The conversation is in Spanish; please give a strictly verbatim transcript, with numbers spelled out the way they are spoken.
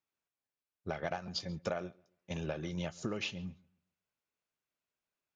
La Gran Central en la línea Flushing.